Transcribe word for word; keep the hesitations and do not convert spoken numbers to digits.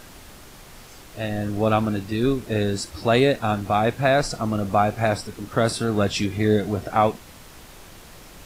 And what I'm going to do is play it on bypass. I'm going to bypass the compressor, let you hear it without